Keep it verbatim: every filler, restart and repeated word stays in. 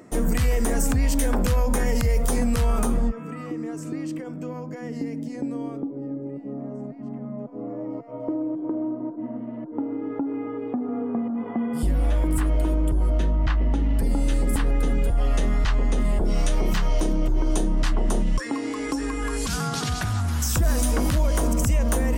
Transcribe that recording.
Время слишком долгое кино. Время слишком долгое кино. Сейчас не ходит где-то